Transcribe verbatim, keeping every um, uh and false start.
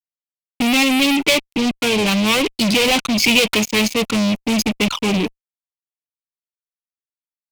Finalmente triunfa el amor y Yoda consigue casarse con el príncipe Julio.